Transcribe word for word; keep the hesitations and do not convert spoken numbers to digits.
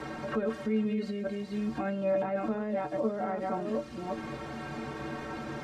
Put free music on your iPod or iPhone.